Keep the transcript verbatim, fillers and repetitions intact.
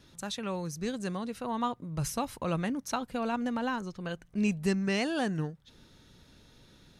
ההרצאה שלו, הוא הסביר את זה מאוד יפה, הוא אמר, בסוף עולמנו צר כעולם נמלה, זאת אומרת, נדמה לנו